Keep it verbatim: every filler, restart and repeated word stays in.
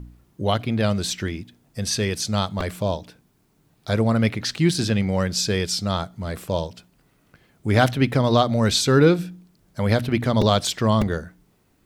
walking down the street and say it's not my fault. I don't want to make excuses anymore and say it's not my fault. We have to become a lot more assertive, and we have to become a lot stronger.